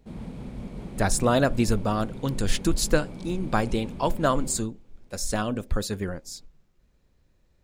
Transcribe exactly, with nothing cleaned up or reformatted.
Das Line-Up dieser Band unterstützte ihn bei den Aufnahmen zu "The Sound of Perseverance".